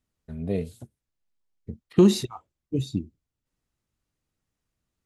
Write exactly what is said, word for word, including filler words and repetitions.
근데 표시야, 표시.